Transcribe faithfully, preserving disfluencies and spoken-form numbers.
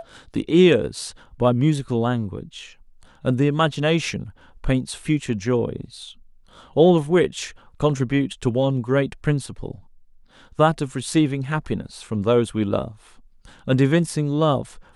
the ears by musical language, and the imagination paints future joys, all of which contribute to one great principle, that of receiving happiness from those we love, and evincing love